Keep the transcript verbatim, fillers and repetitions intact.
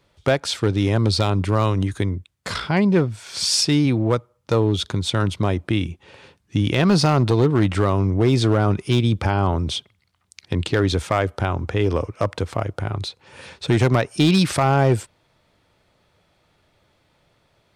Specs for the Amazon drone, you can kind of see what those concerns might be. The Amazon delivery drone weighs around eighty pounds and carries a five pound payload, up to five pounds. So you're talking about eighty-five